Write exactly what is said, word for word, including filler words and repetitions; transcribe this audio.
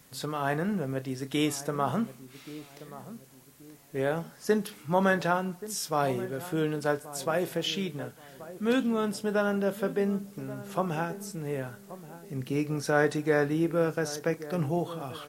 Zum einen, wenn wir diese Geste machen, wir sind momentan zwei, wir fühlen uns als zwei verschiedene. Mögen wir uns miteinander verbinden, vom Herzen her, in gegenseitiger Liebe, Respekt und Hochachtung.